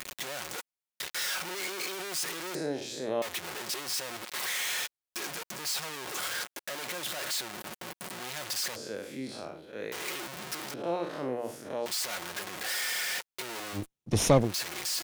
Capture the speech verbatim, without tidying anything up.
Yeah. I mean, it, it is, it is an argument. It is, um, this whole, and it goes back to, we have discussed uh, it, the, the oh, I mean, oh, standard in, in the seventies.